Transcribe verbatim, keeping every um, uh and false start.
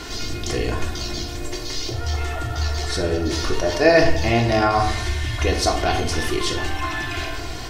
There. So put that there, and now get sucked back into the future.